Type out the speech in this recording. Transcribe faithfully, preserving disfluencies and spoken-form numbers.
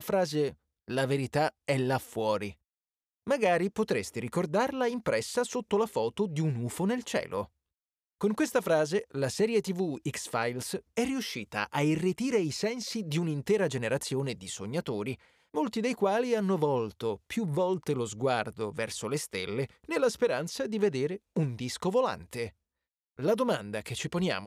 frase «La verità è là fuori». Magari potresti ricordarla impressa sotto la foto di un U F O nel cielo. Con questa frase, la serie tivù X-Files è riuscita a irretire i sensi di un'intera generazione di sognatori, molti dei quali hanno volto più volte lo sguardo verso le stelle nella speranza di vedere un disco volante. La domanda che ci poniamo